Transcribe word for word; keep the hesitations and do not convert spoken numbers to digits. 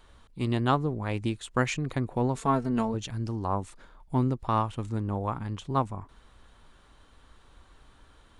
In another way, the expression can qualify the knowledge and the love on the part of the knower and lover.